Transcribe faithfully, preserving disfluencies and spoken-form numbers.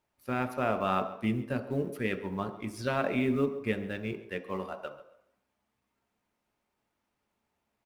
ފައިފައިވާ ބިންތަކުން ފޭބުމަށް އިސްރާއީލު ގެންދަނީ ދެކޮޅު ހަދަމުން